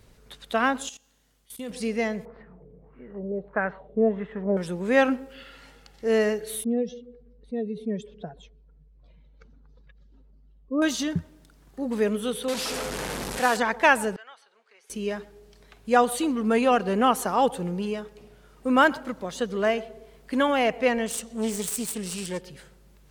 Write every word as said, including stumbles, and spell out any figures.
Deputados, senhor Presidente, neste caso, senhores e senhores membros do Governo, uh, senhores, senhoras e senhores deputados. Hoje, o Governo dos Açores traz à casa da nossa democracia e ao símbolo maior da nossa autonomia uma anteproposta de lei que não é apenas um exercício legislativo.